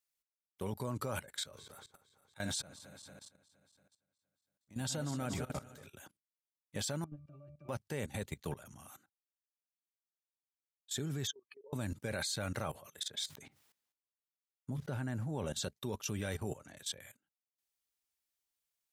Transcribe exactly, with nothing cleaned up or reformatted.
Tulkoon kahdeksalta, hän sanoi. Minä sanon adjutantille ja sanon, että teen heti tulemaan. Sylvi sulki oven perässään rauhallisesti, mutta hänen huolensa tuoksu jäi huoneeseen.